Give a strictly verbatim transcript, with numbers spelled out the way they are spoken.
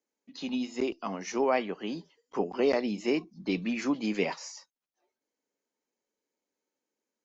Utilisé en joaillerie pour réaliser des bijoux divers.